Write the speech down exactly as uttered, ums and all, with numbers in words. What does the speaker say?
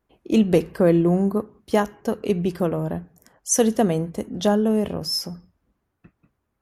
Il becco è lungo, piatto e bicolore, solitamente giallo e rosso.